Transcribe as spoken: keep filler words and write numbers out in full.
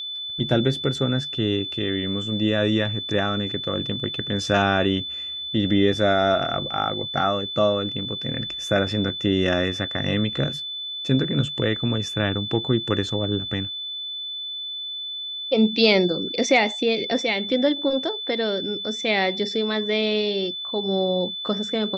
Y tal vez personas que, que vivimos un día a día ajetreado en el que todo el tiempo hay que pensar y, y vives a- a- agotado de todo el tiempo tener que estar haciendo actividades académicas, siento que nos puede como distraer un poco y por eso vale la pena. Entiendo, o sea, sí, o sea, entiendo el punto, pero, mm, o sea, yo soy más de como cosas que me